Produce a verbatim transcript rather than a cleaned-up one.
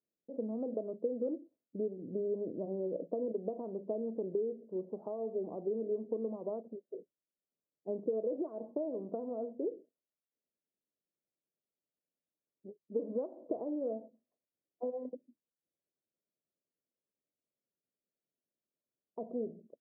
ان هما البنوتين دول بي بي يعني التانية بتبات عند التانية في البيت وصحاب ومقضيين اليوم كله مع بعض في البيت. انت اوريدي عارفاهم، فاهمة قصدي؟ بالظبط ايوه. آه، اكيد.